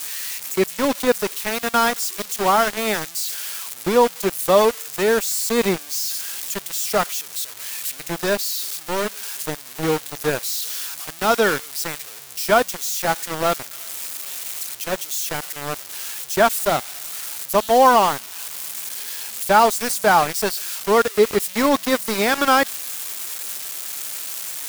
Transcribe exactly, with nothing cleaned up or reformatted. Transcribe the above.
If you'll give the Canaanites into our hands, we'll devote their cities to destruction. So if you do this, Lord, then we'll do this. Another example, Judges chapter eleven. Judges chapter eleven. Jephthah, the moron, vows this vow. He says, Lord, if you will give the Ammonites